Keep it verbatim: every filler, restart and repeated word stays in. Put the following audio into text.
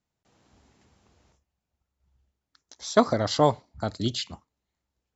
все хорошо отлично